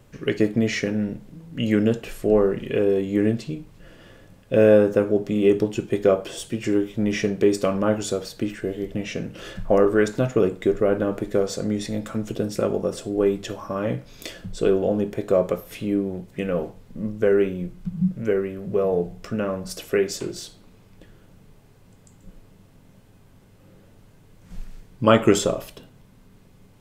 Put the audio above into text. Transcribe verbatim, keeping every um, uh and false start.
recognition unit for uh, Unity uh, that will be able to pick up speech recognition based on Microsoft speech recognition. However, it's not really good right now because I'm using a confidence level that's way too high, so it will only pick up a few, you know, very, very well pronounced phrases. Microsoft.